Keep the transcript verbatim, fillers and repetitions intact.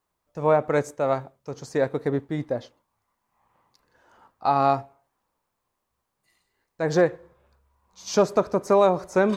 tvoja predstava, to, čo si ako keby pýtaš. A takže čo z tohto celého chcem?